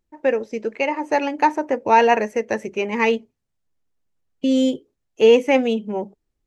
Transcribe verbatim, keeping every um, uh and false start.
pero si tú quieres hacerla en casa, te puedo dar la receta si tienes ahí. Y ese mismo.